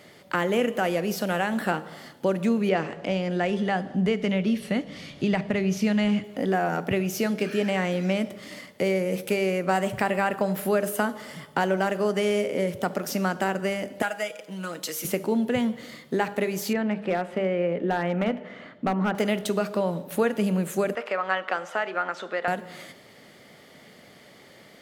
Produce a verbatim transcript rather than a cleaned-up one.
Alerta y aviso naranja por lluvias en la isla de Tenerife, y las previsiones, la previsión que tiene AEMET eh, es que va a descargar con fuerza a lo largo de esta próxima tarde, tarde-noche. Si se cumplen las previsiones que hace la AEMET, vamos a tener chubascos fuertes y muy fuertes que van a alcanzar y van a superar